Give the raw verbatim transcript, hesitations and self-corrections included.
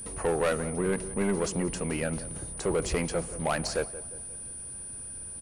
programming really, really was new to me and took a change of mindset.